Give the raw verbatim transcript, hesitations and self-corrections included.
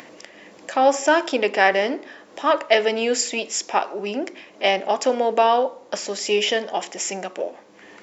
Khalsa Kindergarten, Park Avenue Suites Park Wing and Automobile Association of The Singapore